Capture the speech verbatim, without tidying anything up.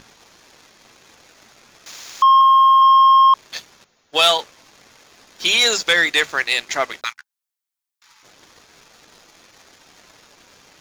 Well, he is very different in Tropic Thunder.